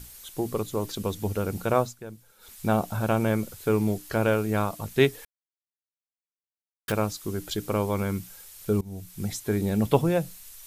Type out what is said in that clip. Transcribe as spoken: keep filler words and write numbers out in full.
spolupracoval třeba s Bohdanem Karáskem na hraném filmu Karel, já a ty, Karáskovi připravovaném filmu Mistryně. No toho je